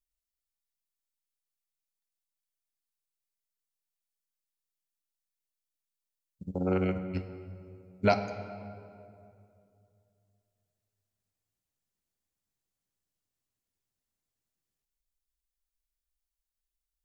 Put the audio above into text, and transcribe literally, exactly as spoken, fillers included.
أه لا.